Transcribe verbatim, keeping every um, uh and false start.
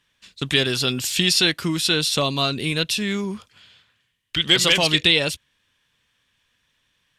Så bliver det sådan fisse, kusse, sommeren enogtyve. Hvem, og så får vi D R's...